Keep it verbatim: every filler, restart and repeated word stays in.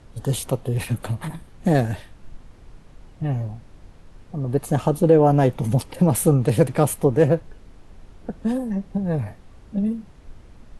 でしたというか、ええ、ええ、あの別に外れはないと思ってますんで、ガストで。ええ、